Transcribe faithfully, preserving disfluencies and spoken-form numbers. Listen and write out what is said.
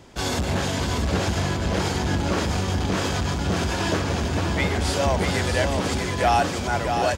Be yourself, give it everything you got, no matter what.